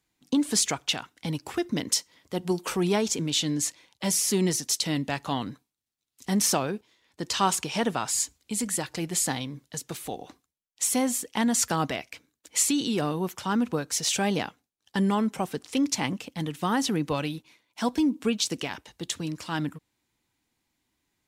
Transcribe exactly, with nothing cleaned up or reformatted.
infrastructure and equipment that will create emissions as soon as it's turned back on. And so, the task ahead of us is exactly the same as before. Says Anna Skarbek, C E O of ClimateWorks Australia, a non-profit think tank and advisory body helping bridge the gap between climate